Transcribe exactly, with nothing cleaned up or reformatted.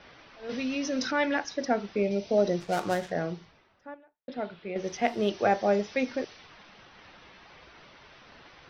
I will be using time-lapse photography and recording throughout my film. Time-lapse photography is a technique whereby the frequency